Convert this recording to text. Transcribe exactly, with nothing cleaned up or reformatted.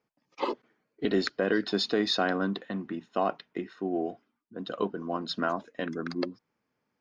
It is better to stay silent and be thought a fool than to open one's mouth and remove